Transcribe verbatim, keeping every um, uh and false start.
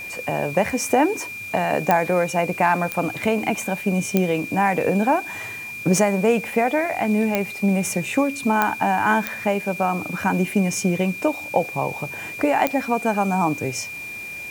uh, weggestemd. Uh, daardoor zei de Kamer van geen extra financiering naar de U N R W A. We zijn een week verder en nu heeft minister Sjoerdsma uh, aangegeven van we gaan die financiering toch ophogen. Kun je uitleggen wat daar aan de hand is?